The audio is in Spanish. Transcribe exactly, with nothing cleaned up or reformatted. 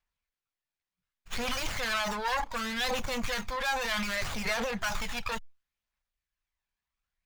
Phillips se graduó con una licenciatura de la Universidad del Pacífico